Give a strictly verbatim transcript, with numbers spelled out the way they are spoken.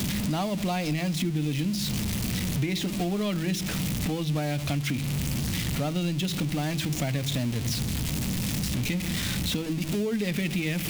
now apply enhanced due diligence based on overall risk posed by our country, rather than just compliance with FATF standards. Okay, so in the old F A T F,